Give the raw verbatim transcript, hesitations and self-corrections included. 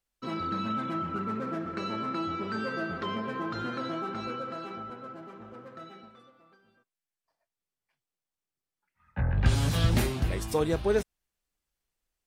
La historia puede